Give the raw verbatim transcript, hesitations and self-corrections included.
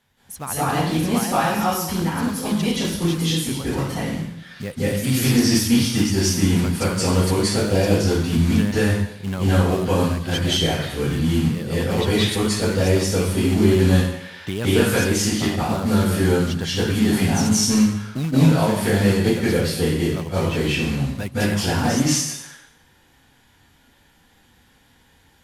Das Wahlergebnis vor allem aus finanz- und wirtschaftspolitischer Sicht beurteilen. Ja, ich finde, es ist wichtig, dass die Fraktion der Volkspartei, also die Mitte in Europa, gestärkt wurde. Die Europäische Volkspartei ist auf E U-Ebene der verlässliche Partner für stabile Finanzen und auch für eine wettbewerbsfähige Europäische Union. Weil klar ist,